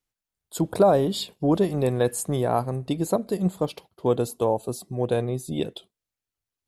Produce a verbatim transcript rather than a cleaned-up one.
Zugleich wurde in den letzten Jahren die gesamte Infrastruktur des Dorfes modernisiert.